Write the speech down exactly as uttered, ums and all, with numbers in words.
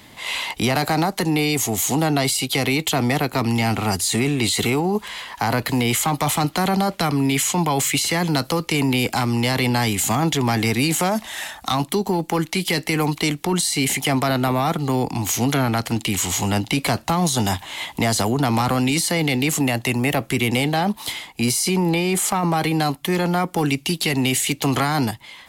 Iaraka anatin'ny vovonana isika rehetra miaraka amin'ny Andry Rajoelina izy ireo araka ny fampafantarana tamin'ny fomba ofisialy natao teny amin'ny Arena Ivandry Maleriva. Antoko politika telo amby telopolo sy fikambanana maro no mivondrana anatin'ity vovonana ity ka tanjona ny azahoana maro anisa eny anivon'ny antenimera-pirenena isy ny fahamarinan'ny toerana politika ny fitondrana.